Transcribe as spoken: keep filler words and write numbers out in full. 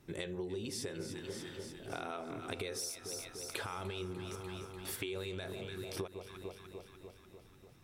and release and um, I guess calming feeling that like